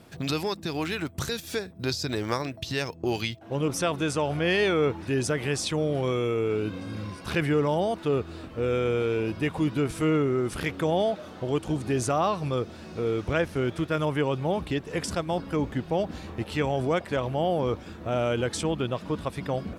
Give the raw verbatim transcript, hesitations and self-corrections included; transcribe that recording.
Nous avons interrogé le préfet de Seine-et-Marne, Pierre Horry. On observe désormais euh, des agressions euh, très violentes, euh, des coups de feu fréquents, on retrouve des armes, euh, bref, tout un environnement qui est extrêmement préoccupant et qui renvoie clairement euh, à l'action de narcotrafiquants.